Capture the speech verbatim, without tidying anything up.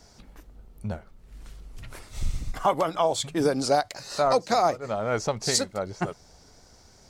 No. I won't ask you then, Zach. No, OK. I don't know. No, some teams so I just...